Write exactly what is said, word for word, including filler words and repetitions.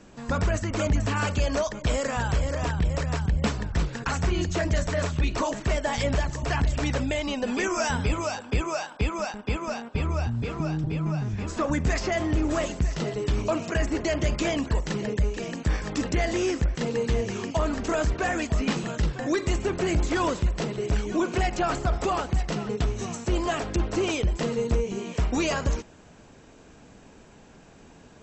My president is high, no error. I see changes as we go further, and that starts with the man in the mirror. Mirror, mirror, mirror, mirror, mirror, mirror, mirror. So we patiently wait on president again to deliver on prosperity. With disciplined youth, we pledge our support. See not to till. We are the